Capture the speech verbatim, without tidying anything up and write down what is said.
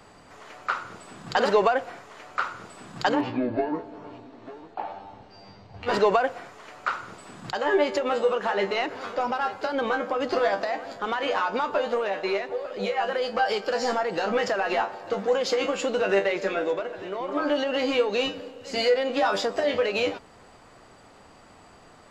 Let's go, buddy. Let's go, buddy. Let's go, buddy. अगर हम एक चम्मच गोबर खा लेते हैं तो हमारा तन मन पवित्र हो जाता है, हमारी आत्मा पवित्र हो जाती है। ये अगर एक बार एक तरह से हमारे घर में चला गया तो पूरे शरीर को शुद्ध कर देता है एक चम्मच गोबर। नॉर्मल डिलीवरी ही होगी, सीजरियन की आवश्यकता नहीं पड़ेगी।